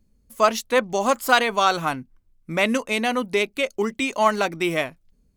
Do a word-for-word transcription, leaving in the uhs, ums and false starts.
ਫਰਸ਼ 'ਤੇ ਬਹੁਤ ਸਾਰੇ ਵਾਲ ਹਨ। ਮੈਨੂੰ ਇਹਨਾਂ ਨੂੰ ਦੇਖ ਕੇ ਉਲਟੀ ਆਉਣ ਲੱਗਦੀ ਹੈ।